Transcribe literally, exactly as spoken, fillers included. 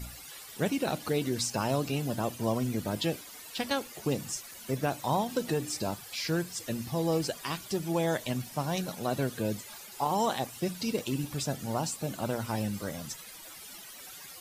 Ready to upgrade your style game without blowing your budget? Check out Quince. They've got all the good stuff, shirts and polos, activewear, and fine leather goods, all at fifty to eighty percent less than other high-end brands.